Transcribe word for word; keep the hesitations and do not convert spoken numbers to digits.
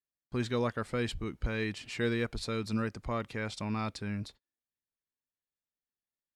Please go like our Facebook page, share the episodes, and rate the podcast on iTunes.